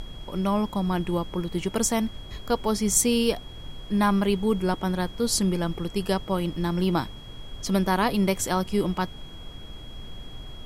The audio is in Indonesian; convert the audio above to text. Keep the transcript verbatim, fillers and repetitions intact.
nol koma dua tujuh persen ke posisi enam ribu delapan ratus sembilan puluh tiga koma enam lima. Sementara indeks L Q empat